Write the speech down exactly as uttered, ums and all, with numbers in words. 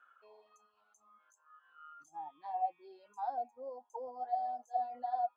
धनदि Madhupur Ganpati